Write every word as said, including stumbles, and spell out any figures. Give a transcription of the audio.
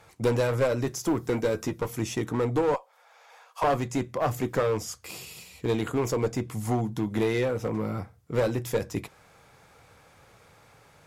Den där är väldigt stort, den där typ av frikyrka. Men då har vi typ afrikansk religion som är typ voodoo-grejer som är väldigt fettig.